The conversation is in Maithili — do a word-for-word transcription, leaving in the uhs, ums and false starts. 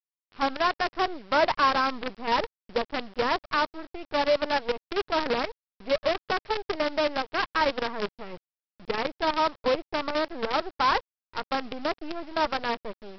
हमरा तखन बड़ आराम बुझायल जखन गैस आपूर्ति करे वाला व्यक्ति कहलन जे ओ तखन सिलेंडर लऽ कऽ आबि रहल छथि, जाहिसँ हम ओहि समयक लग पास अपन दिनक योजना बना सकी।